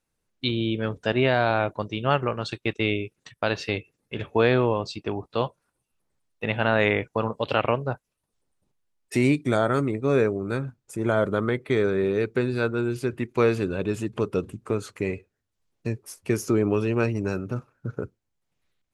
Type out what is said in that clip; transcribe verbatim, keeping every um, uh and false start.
y me gustaría continuarlo. No sé qué te, te parece el juego, si te gustó. ¿Tenés ganas de jugar un- otra ronda? Sí, claro, amigo, de una. Sí, la verdad me quedé pensando en ese tipo de escenarios hipotéticos que, que estuvimos imaginando.